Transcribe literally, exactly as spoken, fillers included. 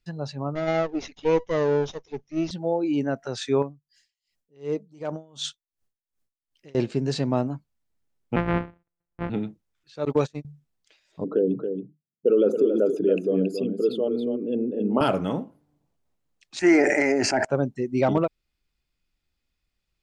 en la semana bicicleta, dos atletismo y natación, eh, digamos, el fin de semana. Ujú. Es algo así. Ok, ok. Pero las, las triatlones siempre son en, en mar, ¿no? Sí, eh, exactamente. Digamos, la